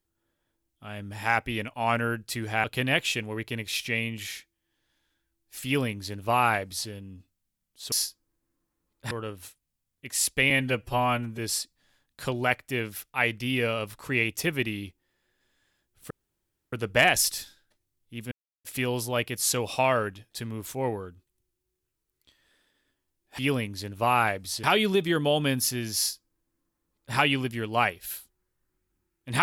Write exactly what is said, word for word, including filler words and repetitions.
I'm happy and honored to have a connection where we can exchange feelings and vibes and sort of expand upon this collective idea of creativity for, for the best, even if it feels like it's so hard to move forward. Feelings and vibes. How you live your moments is how you live your life.